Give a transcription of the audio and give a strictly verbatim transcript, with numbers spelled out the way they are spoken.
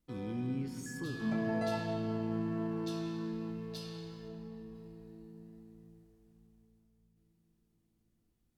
一色。